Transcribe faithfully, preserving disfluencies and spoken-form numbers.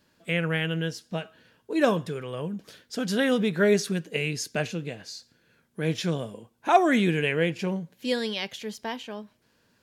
and randomness, but we don't do it alone. So today we'll be graced with a special guest, Rachel O. How are you today, Rachel? Feeling extra special.